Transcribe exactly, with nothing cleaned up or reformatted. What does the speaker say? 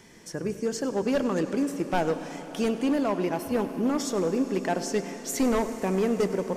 Servicio es el Gobierno del Principado quien tiene la obligación no solo de implicarse, sino también de proporcionar